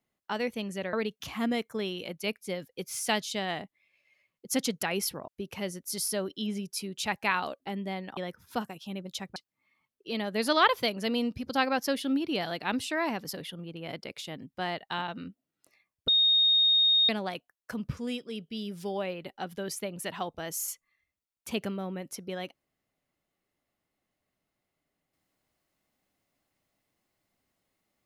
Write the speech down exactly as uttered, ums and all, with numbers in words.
other things that are already chemically addictive, it's such a it's such a dice roll because it's just so easy to check out and then be like, fuck, I can't even check. You know, there's a lot of things. I mean, people talk about social media. Like, I'm sure I have a social media addiction, but um, we're gonna like completely be void of those things that help us take a moment to be like,